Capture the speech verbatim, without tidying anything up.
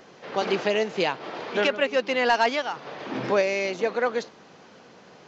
con diferencia. ¿Y qué precio tiene la gallega? Pues yo creo que